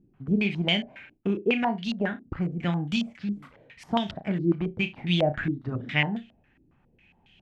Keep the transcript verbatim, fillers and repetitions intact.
d'Ille-et-Vilaine, et Emma Guiguin, présidente d'ISKI, Centre L G B T Q I A plus, de Rennes.